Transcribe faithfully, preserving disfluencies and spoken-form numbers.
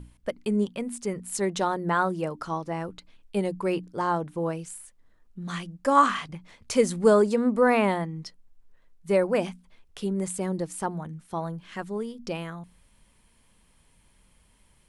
But in the instant Sir John Malyoe called out, in a great loud voice, "My God, 'tis William Brand!" Therewith came the sound of someone falling heavily down.